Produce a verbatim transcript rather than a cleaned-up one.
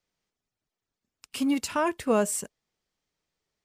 Can you talk to us